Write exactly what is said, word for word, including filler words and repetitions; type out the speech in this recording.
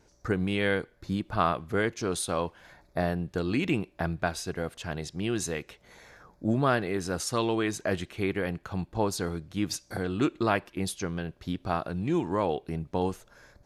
premier pipa virtuoso and the leading ambassador of Chinese music. Wuman is a soloist, educator, and composer who gives her lute-like instrument pipa a new role in both